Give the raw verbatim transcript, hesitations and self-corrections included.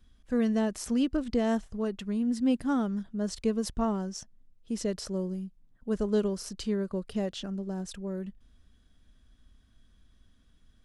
For in that sleep of death what dreams may come must give us pause, he said slowly, with a little satirical catch on the last word.